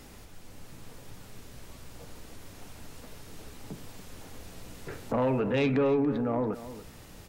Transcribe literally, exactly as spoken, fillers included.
All the day goes and all the